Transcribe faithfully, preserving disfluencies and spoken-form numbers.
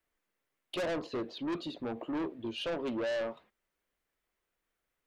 quarante-sept lotissement Clos de Chambriard